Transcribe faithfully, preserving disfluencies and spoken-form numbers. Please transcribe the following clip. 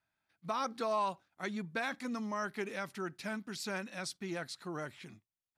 Bob Dahl, are you back in the market after a ten percent S P X correction?